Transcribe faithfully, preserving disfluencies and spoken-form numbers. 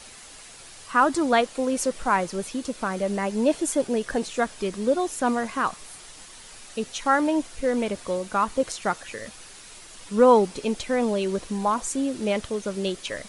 How delightfully surprised was he to find a magnificently constructed little summer house, a charming pyramidical Gothic structure, robed internally with mossy mantles of nature.